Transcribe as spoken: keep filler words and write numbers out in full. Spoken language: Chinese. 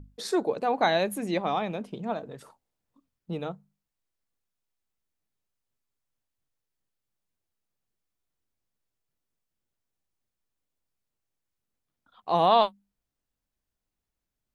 试过，但我感觉自己好像也能停下来那种。你呢？哦